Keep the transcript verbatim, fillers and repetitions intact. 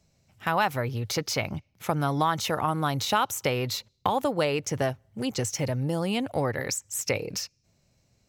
However you cha-ching. From the launch your online shop stage, all the way to the we just hit a million orders stage.